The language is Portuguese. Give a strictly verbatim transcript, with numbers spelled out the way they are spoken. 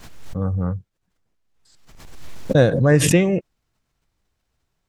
Aham. É, mas tem um.